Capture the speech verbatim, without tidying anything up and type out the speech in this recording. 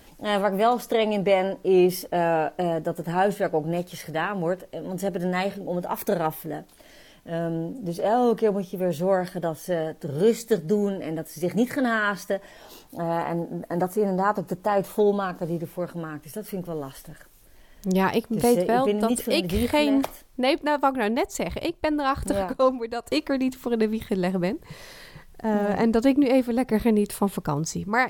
Uh, waar ik wel streng in ben, is uh, uh, dat het huiswerk ook netjes gedaan wordt. Want ze hebben de neiging om het af te raffelen. Um, dus elke keer moet je weer zorgen dat ze het rustig doen en dat ze zich niet gaan haasten. Uh, en, en dat ze inderdaad ook de tijd volmaken die ervoor gemaakt is. Dat vind ik wel lastig. Ja, ik dus, weet uh, wel ik dat ik geen... Gelegd. Nee, nou wou ik nou net zeggen. Ik ben erachter ja. gekomen dat ik er niet voor in de wieg gelegd ben. Uh, ja. En dat ik nu even lekker geniet van vakantie. Maar